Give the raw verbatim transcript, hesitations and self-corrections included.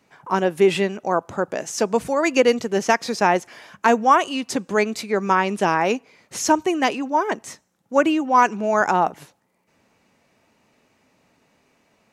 on a vision or a purpose. So before we get into this exercise, I want you to bring to your mind's eye something that you want. What do you want more of?